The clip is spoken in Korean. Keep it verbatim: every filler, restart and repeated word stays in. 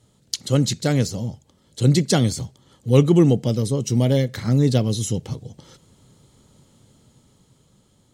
전 직장에서 전 직장에서 월급을 못 받아서 주말에 강의 잡아서 수업하고